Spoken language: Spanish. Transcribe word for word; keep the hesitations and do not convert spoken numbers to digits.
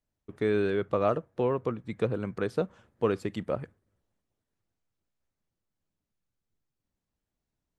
lo que debe pagar por políticas de la empresa por ese equipaje.